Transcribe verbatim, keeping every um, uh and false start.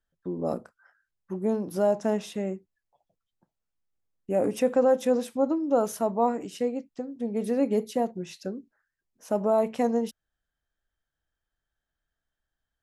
Bak. Bugün zaten şey ya üçe kadar çalışmadım da sabah işe gittim. Dün gece de geç yatmıştım. Sabah erkenden